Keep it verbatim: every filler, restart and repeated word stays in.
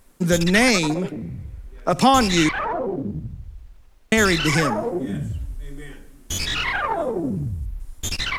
the name upon you, married to him. Yes. Amen.